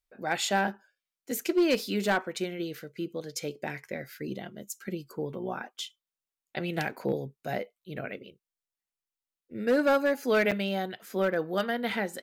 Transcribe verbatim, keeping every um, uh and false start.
Russia, this could be a huge opportunity for people to take back their freedom. It's pretty cool to watch. I mean, not cool, but you know what I mean. Move over, Florida man. Florida woman has